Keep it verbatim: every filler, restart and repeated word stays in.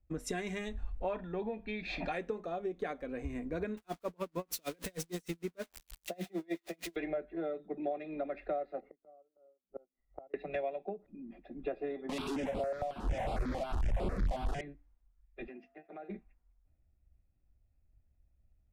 समस्याएं हैं और लोगों की शिकायतों का वे क्या कर रहे हैं। गगन, आपका बहुत बहुत स्वागत है एसबीएस हिंदी पर। Thank you Vivek, thank you very much. Good morning, नमस्कार, सत श्री अकाल सारे सुनने वालों को। जैसे विवेक जी ने बताया, ऑनलाइन एजेंसी है हमारी,